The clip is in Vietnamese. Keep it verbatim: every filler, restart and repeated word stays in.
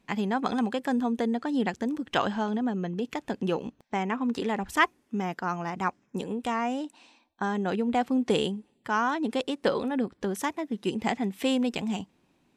à, thì nó vẫn là một cái kênh thông tin nó có nhiều đặc tính vượt trội hơn nếu mà mình biết cách tận dụng. Và nó không chỉ là đọc sách mà còn là đọc những cái uh, nội dung đa phương tiện, có những cái ý tưởng nó được từ sách nó được chuyển thể thành phim đi chẳng hạn.